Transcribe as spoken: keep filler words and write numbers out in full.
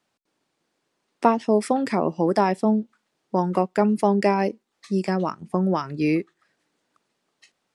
八號風球好大風，旺角金芳街依家橫風橫雨